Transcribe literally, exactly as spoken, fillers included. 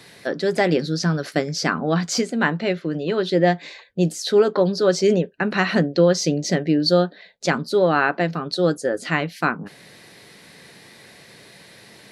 呃，就是在脸书上的分享，哇，其实蛮佩服你，因为我觉得你除了工作，其实你安排很多行程，比如说讲座啊、拜访作者、采访。